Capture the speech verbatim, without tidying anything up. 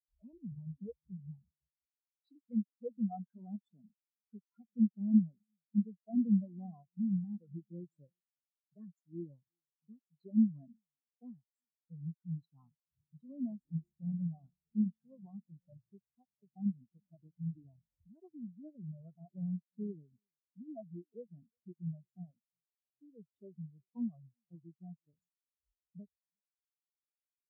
anyone did to him. She's been taking on corruption, protecting families, and defending the law no matter who breaks it. That's real. That's genuine. That's Amy Crenshaw. Join us in Standing Up to ensure Washington protects defendants of public media. What do we really know about Lawrence Dooley? We know who isn't keeping us safe. Who has chosen reform over justice. But